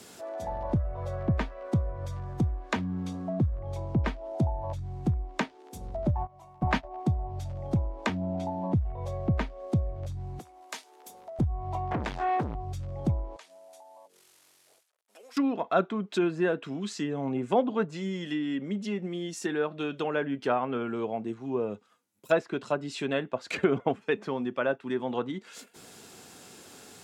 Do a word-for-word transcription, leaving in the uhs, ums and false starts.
Bonjour à toutes et à tous, et on est vendredi, il est midi et demi, c'est l'heure de Dans la Lucarne, le rendez-vous euh, presque traditionnel parce que en fait on n'est pas là tous les vendredis.